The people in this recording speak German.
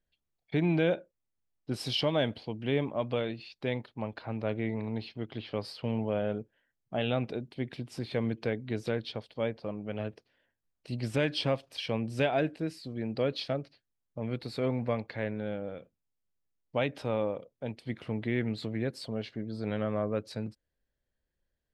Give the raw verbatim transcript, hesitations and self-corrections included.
Finde, das ist schon ein Problem, aber ich denke, man kann dagegen nicht wirklich was tun, weil ein Land entwickelt sich ja mit der Gesellschaft weiter. Und wenn halt die Gesellschaft schon sehr alt ist, so wie in Deutschland, dann wird es irgendwann keine Weiterentwicklung geben, so wie jetzt zum Beispiel. Wir sind in einer